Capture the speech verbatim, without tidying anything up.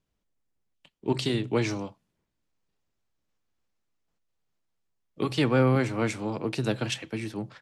Ok, ouais, je vois. Ok, ouais, ouais, ouais, je vois, je vois. Ok, d'accord, je savais pas du tout.